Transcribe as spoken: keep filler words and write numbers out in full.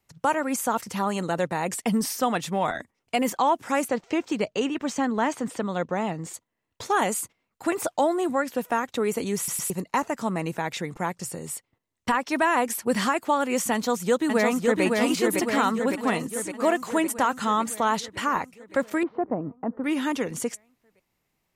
buttery soft Italian leather bags, and so much more. And is all priced at fifty to eighty percent less than similar brands. Plus, Quince only works with factories that use safe and ethical manufacturing practices. Pack your bags with high-quality essentials you'll be wearing for vacations to come with Quince. Go to quince.com slash pack for free shipping and three hundred sixty